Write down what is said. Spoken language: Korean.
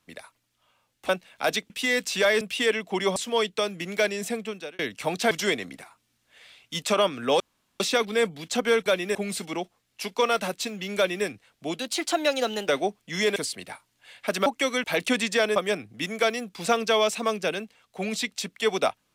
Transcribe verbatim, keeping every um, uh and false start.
또한 아직 피해 지하의 피해를 고려하 숨어있던 민간인 생존자를 경찰 구조해냅니다. 이처럼 러시아군의 무차별 간인의 공습으로 죽거나 다친 민간인은 모두 칠천 명이 넘는다고 유엔은 밝혔습니다. 하지만 폭격을 밝혀지지 않으면 민간인 부상자와 사망자는 공식 집계보다